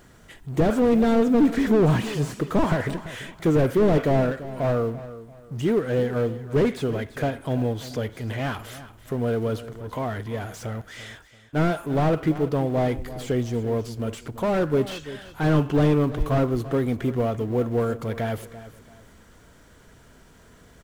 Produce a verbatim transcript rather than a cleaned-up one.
Definitely not as many people watching as Picard, because I feel like our our viewer our rates are like cut almost like in half from what it was with Picard. Yeah, so not a lot of people don't like Strange New Worlds as much as Picard, which I don't blame them. Picard was bringing people out of the woodwork. Like I've